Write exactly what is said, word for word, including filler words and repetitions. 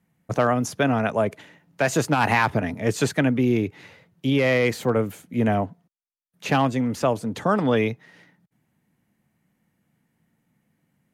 with our own spin on it. Like, that's just not happening. It's just going to be E A sort of, you know, challenging themselves internally.